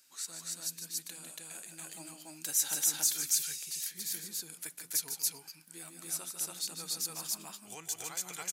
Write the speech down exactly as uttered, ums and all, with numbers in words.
in Erinnerung, das hat uns wirklich die Füße weggezogen. Wir haben gesagt, aber was wir machen. Rund dreihundert